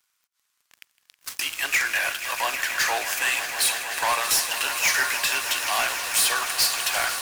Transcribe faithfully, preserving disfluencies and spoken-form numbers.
The Internet of Uncontrolled Things brought us into distributed denial of service attacks.